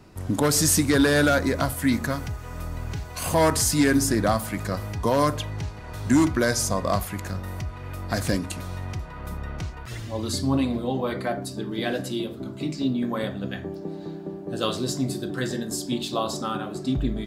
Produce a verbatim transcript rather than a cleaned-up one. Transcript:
Nkosi sikelela iAfrika. God seën South Africa. God, do bless South Africa. I thank you. Well, this morning we all woke up to the reality of a completely new way of living. As I was listening to the President's speech last night, I was deeply moved.